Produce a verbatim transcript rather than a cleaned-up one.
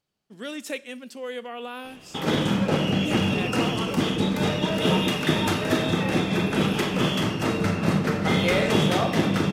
really take inventory of our lives?